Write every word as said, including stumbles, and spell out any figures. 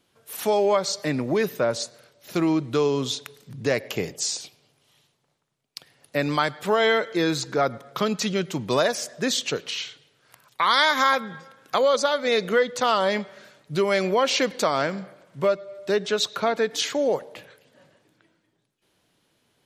for us and with us through those decades. And my prayer is God continue to bless this church. I had, I was having a great time during worship time, but they just cut it short.